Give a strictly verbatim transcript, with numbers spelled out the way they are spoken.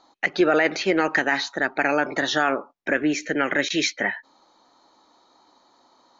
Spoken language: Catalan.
Equivalència en el cadastre per a l'entresòl previst en el registre.